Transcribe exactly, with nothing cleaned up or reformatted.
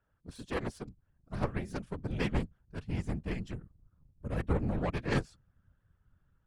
Mister Jameson, I have reason for believing that he is in danger, but I don't know what it is.